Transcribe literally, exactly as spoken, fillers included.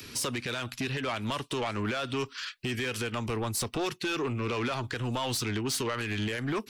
صبي كلام كتير حلو عن مرته وعن اولاده. هي they're their number one supporter، انه لولاهم كان هو ما وصل اللي وصل وعمل اللي عمله.